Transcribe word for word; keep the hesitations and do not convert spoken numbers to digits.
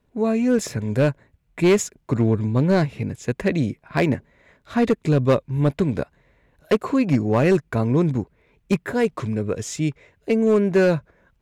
ꯋꯥꯌꯦꯜꯁꯪꯗ ꯀꯦꯁ ꯀꯔꯣꯔ ꯃꯉꯥ ꯍꯦꯟꯅ ꯆꯠꯊꯔꯤ ꯍꯥꯏꯅ ꯍꯥꯏꯔꯛꯂꯕ ꯃꯇꯨꯡꯗ ꯑꯩꯈꯣꯏꯒꯤ ꯋꯥꯌꯦꯜ ꯀꯥꯡꯂꯣꯟꯕꯨ ꯏꯀꯥꯏ ꯈꯨꯝꯅꯕ ꯑꯁꯤ ꯑꯩꯉꯣꯟꯗ